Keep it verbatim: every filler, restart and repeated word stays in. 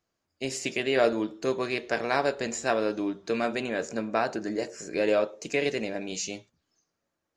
Essi credeva adulto poiché parlava e pensava da adulto, ma veniva snobbato dagli ex-galeotti che riteneva amici.